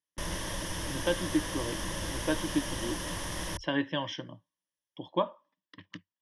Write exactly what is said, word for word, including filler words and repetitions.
Ne pas tout explorer, ne pas tout étudier, s'arrêter en chemin. Pourquoi ?